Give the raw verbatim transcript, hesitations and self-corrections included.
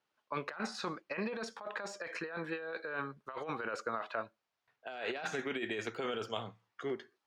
Und ganz zum Ende des Podcasts erklären wir, ähm, warum wir das gemacht haben. Äh, ja, ist eine gute Idee, so können wir das machen. Gut.